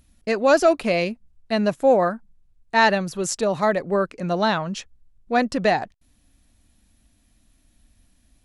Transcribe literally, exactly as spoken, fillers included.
It was okay, and the four, Adams was still hard at work in the lounge, went to bed.